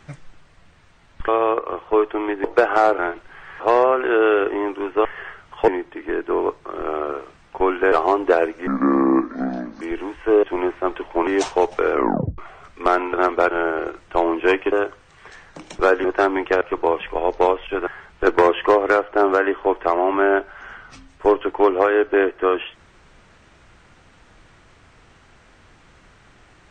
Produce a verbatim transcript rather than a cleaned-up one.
خودتون میدید به هر حال این روزا خواهید دیگه دو کل جهان درگیر ویروس. تونستم تو خونه خب من برم بر تا اونجایی که ولی بتم این کرد که باشگاه ها باز شدن. به باشگاه رفتم ولی خب تمام پروتکل های بهداشت